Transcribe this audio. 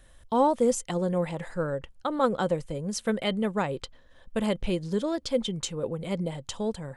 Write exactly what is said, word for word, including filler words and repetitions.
All this Eleanor had heard, among other things, from Edna Wright, but had paid little attention to it when Edna had told her.